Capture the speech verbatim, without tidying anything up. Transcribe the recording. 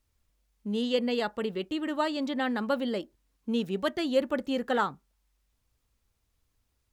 நீ என்னை அப்படி வெட்டிவிடுவாய் என்று நான் நம்பவில்லை. நீ விபத்தை ஏற்படுத்தியிருக்கலாம்.